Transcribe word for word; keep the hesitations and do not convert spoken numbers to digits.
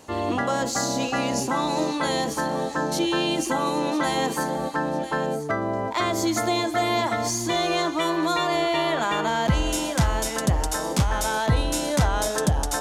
but she's homeless, she's homeless. As she stands there singing for money, la la dee.